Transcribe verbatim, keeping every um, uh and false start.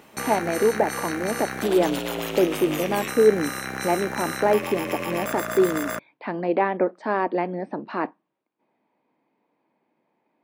แทนในรูปแบบของเนื้อสัตว์เทียมเป็นจริงได้มากขึ้นและมีความใกล้เคียงกับเนื้อสัตว์จริงทั้งในด้านรสชาติและเนื้อสัมผัส